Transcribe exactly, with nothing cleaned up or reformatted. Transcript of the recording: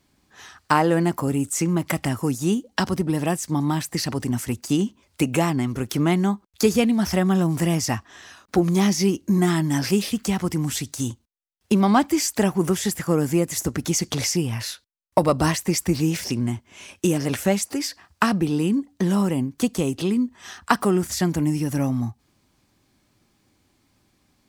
Άλλο ένα κορίτσι με καταγωγή από την πλευρά της μαμάς της από την Αφρική, την Γκάνα εμπροκειμένου, και γέννημα θρέμα Λονδρέζα, που μοιάζει να αναδύθηκε από τη μουσική. Η μαμά της τραγουδούσε στη χοροδία της τοπικής εκκλησίας. Ο μπαμπάς της τη διεύθυνε. Οι αδελφές της, Άμπι Λιν, Λόρεν και Κέιτλιν, ακολούθησαν τον ίδιο δρόμο.